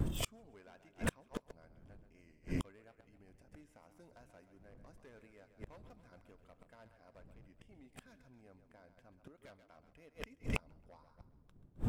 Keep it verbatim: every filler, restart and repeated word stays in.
ช่วงเวลาที่เขาตกงานนั่นเองเขาได้รับอีเมลจากพี่สาวซึ่งอาศัยอยู่ในออสเตรเลียพร้อมคำถามเกี่ยวกับการหาบัตรเครดิตที่มีค่าธรรมเนียมการทำธุรกรรมต่างประเทศที่ต่ำกว่า